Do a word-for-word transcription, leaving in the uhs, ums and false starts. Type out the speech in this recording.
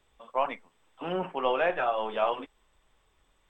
Chronicle。咁附錄咧就有